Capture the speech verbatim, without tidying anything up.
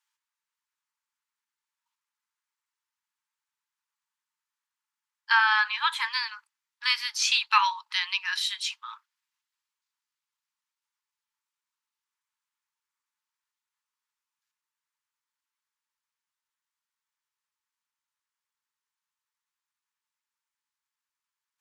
呃，你说前阵子类似气爆的那个事情吗？